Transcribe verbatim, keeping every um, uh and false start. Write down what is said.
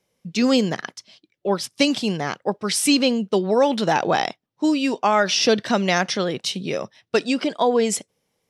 doing that or thinking that or perceiving the world that way. Who you are should come naturally to you, but you can always